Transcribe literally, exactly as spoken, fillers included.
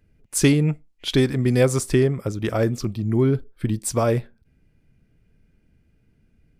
zehn steht im Binärsystem, also die eins und die null für die zwei.